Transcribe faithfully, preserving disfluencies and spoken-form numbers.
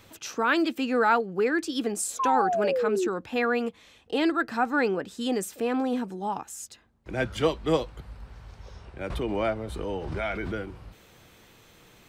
trying to figure out where to even start when it comes to repairing and recovering what he and his family have lost. And I jumped up and I told my wife, I said, oh God, it doesn't.